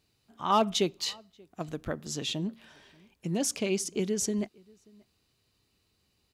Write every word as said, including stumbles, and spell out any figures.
object of the preposition. In this case, it is an